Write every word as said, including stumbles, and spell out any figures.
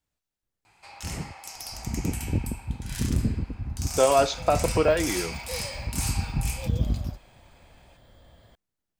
Então acho que passa por aí.